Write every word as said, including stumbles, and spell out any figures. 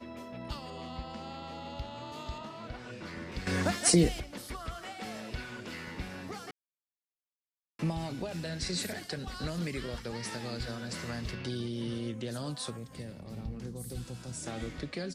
Sì. Ma guarda, sinceramente n non mi ricordo questa cosa onestamente di di Alonso perché ora ho un ricordo un po' passato. Più che al